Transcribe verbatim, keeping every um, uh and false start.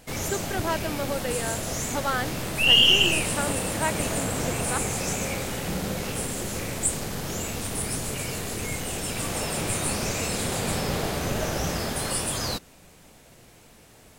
सुप्रभातं महोदय, भवान् सञ्चयलेखाम् उद्घाटयितुम् इच्छति वा?